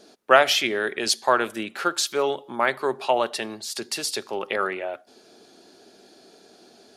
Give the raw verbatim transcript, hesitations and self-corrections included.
Brashear is part of the Kirksville Micropolitan Statistical Area.